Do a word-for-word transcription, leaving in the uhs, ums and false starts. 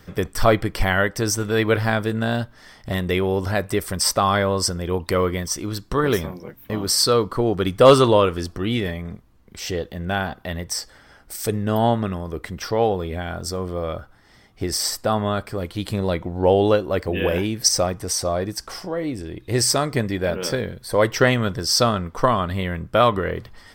the type of characters that they would have in there, and they all had different styles, and they'd all go against. It was brilliant. Like it was so cool. But he does a lot of his breathing shit in that, and it's phenomenal the control he has over his stomach. Like he can like roll it like a yeah. wave side to side. It's crazy. His son can do that really? too. So I train with his son Kron here in Belgrade,